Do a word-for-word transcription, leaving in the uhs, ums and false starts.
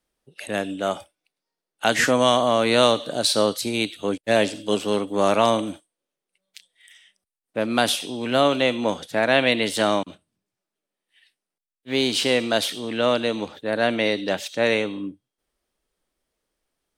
الله. از شما آیات، اساتید، حجج، بزرگواران و مسئولان محترم نظام، ویژه مسئولان محترم دفتر